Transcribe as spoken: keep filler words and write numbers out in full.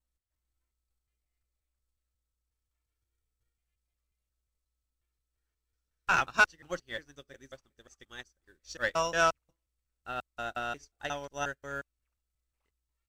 Ah, chicken more here. Look like these rest of the rest of my shit right. Oh, no. Uh, uh, I know water.